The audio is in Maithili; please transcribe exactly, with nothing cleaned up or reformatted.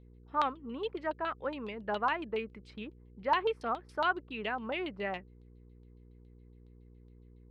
हम नीक जकाँ ओहिमे दवाई दैत छी जाहिसँ सब कीड़ा मरि जाय।